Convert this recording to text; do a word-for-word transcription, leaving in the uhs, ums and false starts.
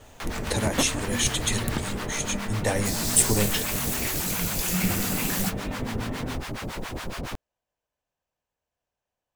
Traci wreszcie cierpliwość i daje córeczkę.